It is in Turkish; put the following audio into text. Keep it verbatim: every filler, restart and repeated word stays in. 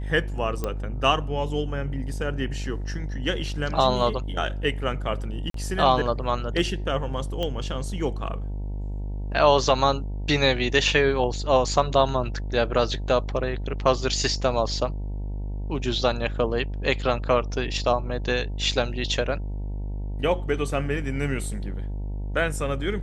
head var zaten. Dar boğaz olmayan bilgisayar diye bir şey yok. Çünkü ya işlemci anladım. iyi, ya ekran kartını iyi. İkisinin anladım, de anladım. eşit performansta olma şansı yok abi. E o zaman bir nevi de şey ol, alsam daha mantıklı ya. Birazcık daha parayı kırıp hazır sistem alsam. Ucuzdan yakalayıp ekran kartı işte A M D işlemci içeren. Yok Bedo, sen beni dinlemiyorsun gibi. Ben sana diyorum